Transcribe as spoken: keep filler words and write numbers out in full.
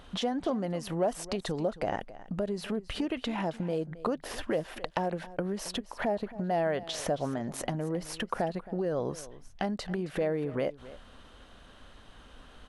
Gentleman is rusty to look at, but is reputed to have made good thrift out of aristocratic marriage settlements and aristocratic wills, and to be very rich.